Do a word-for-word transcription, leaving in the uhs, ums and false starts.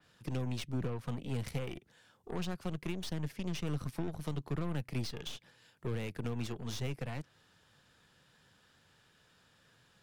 Economisch bureau van I N G. Oorzaak van de krimp zijn de financiële gevolgen van de coronacrisis. Door de economische onzekerheid